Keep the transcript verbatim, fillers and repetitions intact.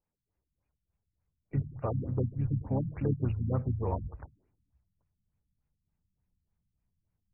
Ich war über diese Kursplätze sehr besorgt.